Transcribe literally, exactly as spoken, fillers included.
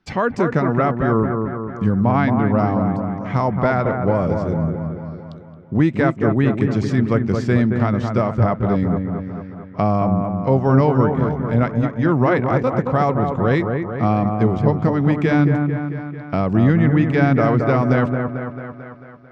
it's hard to kind of wrap your your mind around how bad it was. And week after week, it just seems like the same kind of stuff happening um, over and over again. And I, you're right. I thought the crowd was great. Um, it was homecoming weekend, uh, reunion weekend. I was down there.